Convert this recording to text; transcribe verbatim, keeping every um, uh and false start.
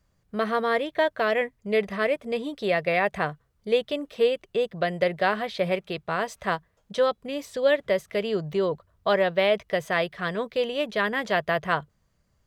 महामारी का कारण निर्धारित नहीं किया गया था, लेकिन खेत एक बंदरगाह शहर के पास था जो अपने सुअर तस्करी उद्योग और अवैध कसाईखानों के लिए जाना जाता था।